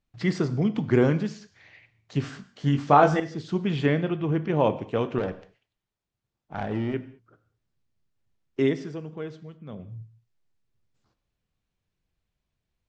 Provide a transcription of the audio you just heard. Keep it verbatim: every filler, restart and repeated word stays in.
artistas muito grandes que, que fazem esse subgênero do hip hop, que é o trap. Aí, esses eu não conheço muito, não.